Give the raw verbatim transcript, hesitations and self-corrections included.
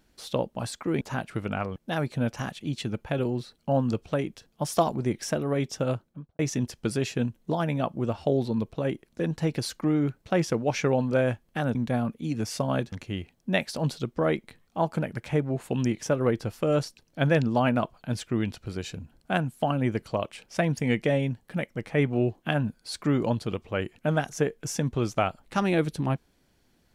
stop by screwing attach with an Allen. Now we can attach each of the pedals on the plate. I'll start with the accelerator and place into position, lining up with the holes on the plate. Then take a screw, place a washer on there and down either side key. Next onto the brake, I'll connect the cable from the accelerator first and then line up and screw into position. And finally the clutch. Same thing again, connect the cable and screw onto the plate. And that's it, as simple as that. Coming over to my